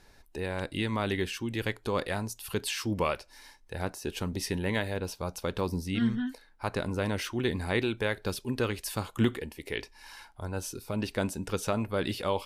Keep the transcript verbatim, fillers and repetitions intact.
der ehemalige Schuldirektor Ernst Fritz Schubert. Der hat es jetzt schon ein bisschen länger her, das war zweitausendsieben, mhm. hat er an seiner Schule in Heidelberg das Unterrichtsfach Glück entwickelt. Und das fand ich ganz interessant, weil ich auch